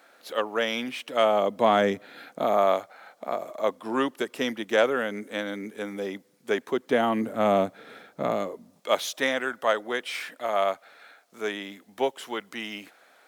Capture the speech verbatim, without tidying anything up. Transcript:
It's arranged uh, by uh, uh, a group that came together, and and, and they they put down uh, uh, a standard by which uh, the books would be